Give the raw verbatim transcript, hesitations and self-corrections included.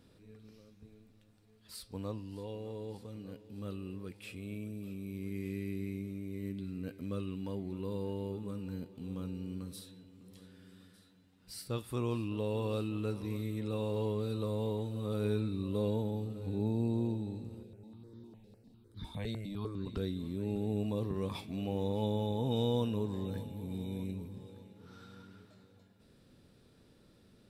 حسبنا الله ونعم الوكيل نعم المولى ونعم النصير استغفر الله الذي لا إله إلا هو الحي القيوم الرحمن الرحيم